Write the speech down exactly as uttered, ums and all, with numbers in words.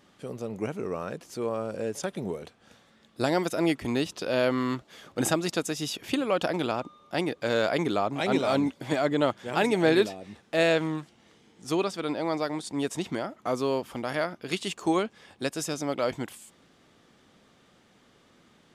Für unseren Gravel Ride zur äh, Cycling World. Lange haben wir es angekündigt ähm, und es haben sich tatsächlich viele Leute eingeladen, einge, äh, eingeladen, eingeladen. An, an, ja genau, angemeldet, ähm, so dass wir dann irgendwann sagen mussten, jetzt nicht mehr. Also von daher richtig cool. Letztes Jahr sind wir, glaube ich, mit